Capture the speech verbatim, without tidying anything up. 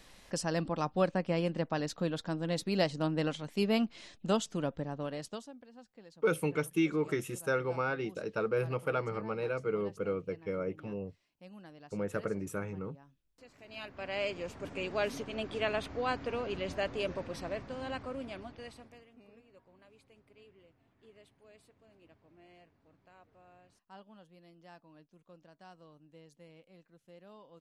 que salen por la puerta que hay entre Palesco y los Cantones Village, donde los reciben dos touroperadores, dos empresas que les... Pues fue un castigo, que hiciste algo mal y, y tal vez no fue la mejor manera, pero, pero te quedó ahí como, como ese aprendizaje, ¿no? Es genial para ellos, porque igual se tienen que ir a las cuatro y les da tiempo pues a ver toda La Coruña, el Monte de San Pedro incluido, con una vista increíble, y después se pueden ir a comer por tapas. Algunos vienen ya con el tour contratado desde el crucero.